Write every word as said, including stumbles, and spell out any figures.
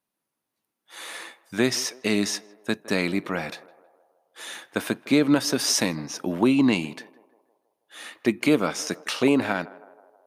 This is the daily bread, the forgiveness of sins we need to give us the clean hand